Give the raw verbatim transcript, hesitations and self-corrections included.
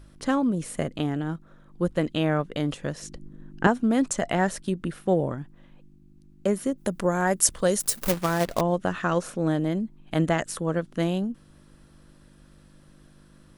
"Tell me," said Anna, with an air of interest. "I've meant to ask you before. Is it the bride's place to provide all the house linen and that sort of thing?"